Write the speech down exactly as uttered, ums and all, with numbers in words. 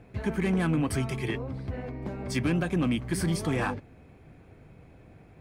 プレミアムもついてくる。自分だけのミックスリストや